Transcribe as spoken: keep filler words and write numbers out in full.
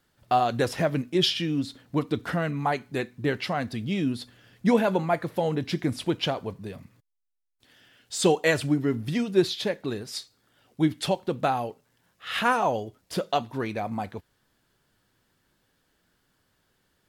uh, that's having issues with the current mic that they're trying to use, you'll have a microphone that you can switch out with them. So as we review this checklist, we've talked about how to upgrade our microphone.